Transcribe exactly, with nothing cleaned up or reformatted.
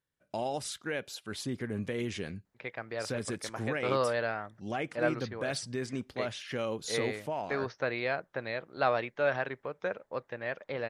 all scripts for Secret Invasion. Que says it's great, era, likely era the best Disney Plus eh, show so eh, far. ¿Te gustaría tener la varita de Harry Potter o tener el